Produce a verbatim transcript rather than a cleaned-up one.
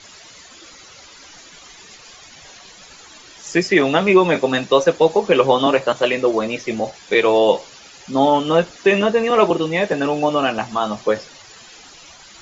Sí, sí, un amigo me comentó hace poco que los Honor están saliendo buenísimos, pero no, no, he, no he tenido la oportunidad de tener un Honor en las manos, pues.